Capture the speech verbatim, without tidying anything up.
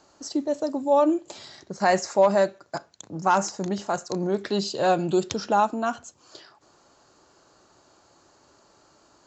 ist viel besser geworden. Das heißt, vorher war es für mich fast unmöglich, ähm, durchzuschlafen nachts.